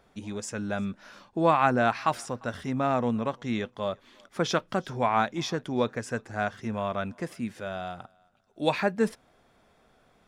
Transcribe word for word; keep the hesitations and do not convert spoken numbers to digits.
وسلم. وعلى حفصة خمار رقيق فشقته عائشة وكستها خمارا كثيفا. وحدث